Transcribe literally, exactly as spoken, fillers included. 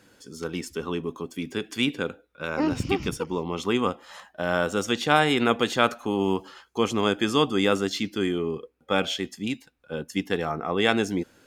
залізти глибоко в Твіттер, наскільки це було можливо. Зазвичай на початку кожного епізоду я зачитую перший твіт твіттерян, але я не зміг.